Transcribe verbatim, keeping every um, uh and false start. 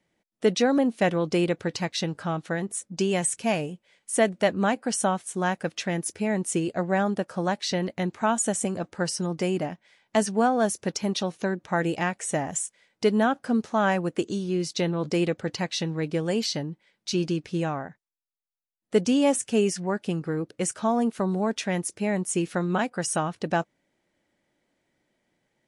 The German Federal Data Protection Conference, D S K, said that Microsoft's lack of transparency around the collection and processing of personal data, as well as potential third-party access, did not comply with the E U's General Data Protection Regulation, G D P R. The D S K's working group is calling for more transparency from Microsoft about